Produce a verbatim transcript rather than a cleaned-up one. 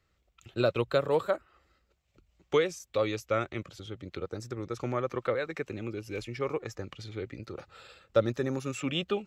La troca roja, pues todavía está en proceso de pintura. También si te preguntas cómo va la troca verde que teníamos desde hace un chorro, está en proceso de pintura. También tenemos un Surito